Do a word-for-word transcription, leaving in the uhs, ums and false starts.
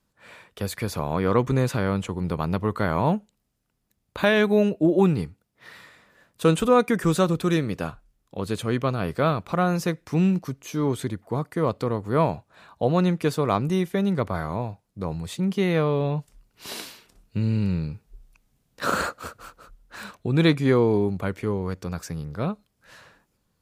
계속해서 여러분의 사연 조금 더 만나볼까요? 팔공오오님, 전 초등학교 교사 도토리입니다. 어제 저희 반 아이가 파란색 붐 굿즈 옷을 입고 학교에 왔더라고요. 어머님께서 람디 팬인가 봐요. 너무 신기해요. 음... 오늘의 귀여움 발표했던 학생인가?